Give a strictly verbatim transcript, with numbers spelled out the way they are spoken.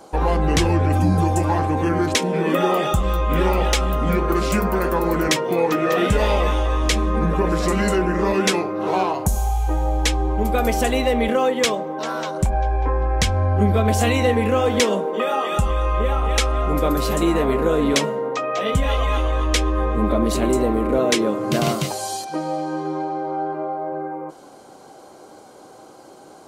Amándolo, yo tú no cojas lo que no es tuyo, yo, yo, yo, pero siempre acabo en el pollo, yo. Nunca me salí de mi rollo, ah. Nunca me salí de mi rollo. Nunca me salí de mi rollo. Nunca me salí de mi rollo. Nunca me salí de mi rollo, nah.